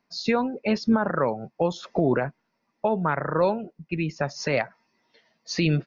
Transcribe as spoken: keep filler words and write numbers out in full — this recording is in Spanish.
La coloración es marrón oscura o marrón grisácea, sin